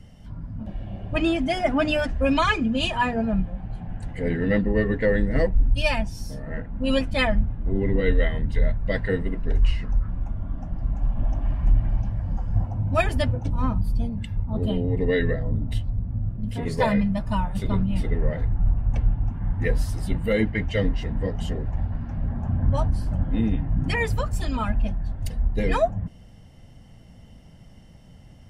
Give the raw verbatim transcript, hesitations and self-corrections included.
When you did, when you remind me, I remember. Okay, you remember where we're going now? Yes. All right. We will turn. All the way round, yeah. Back over the bridge. Where's the bridge? Oh, still. Okay. All the way round. The first time right. in the car, I to come the, here. To the right. Yes, it's a very big junction, Vauxhall. Vauxhall? Mm. There is Vauxhall Market. There. No?